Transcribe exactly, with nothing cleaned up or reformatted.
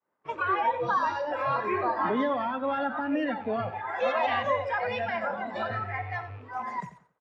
भैया आग वाला पानी रखो आप।